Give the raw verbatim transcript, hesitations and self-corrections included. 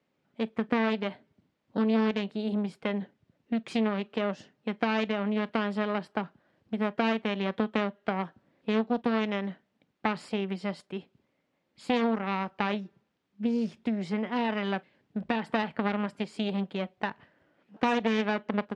että taide on joidenkin ihmisten yksinoikeus ja taide on jotain sellaista, mitä taiteilija toteuttaa ja joku toinen passiivisesti seuraa tai viihtyy sen äärellä. Me päästään ehkä varmasti siihenkin, että taide ei välttämättä